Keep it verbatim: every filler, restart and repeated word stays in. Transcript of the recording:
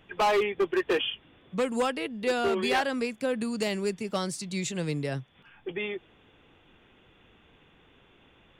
by the British. But what did uh, so, B R Yeah. Ambedkar do then with the Constitution of India? The